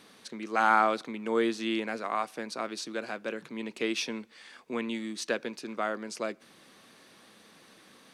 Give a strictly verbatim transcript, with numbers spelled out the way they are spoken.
It's going to be loud, it's going to be noisy, and as an offense, obviously, we've got to have better communication when you step into environments like